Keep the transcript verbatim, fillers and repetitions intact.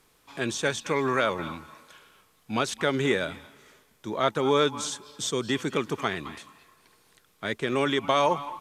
ancestral realm must come here to utter words so difficult to find. I can only bow